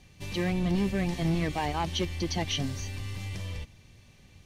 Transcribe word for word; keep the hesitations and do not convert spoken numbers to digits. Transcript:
during maneuvering and nearby object detections.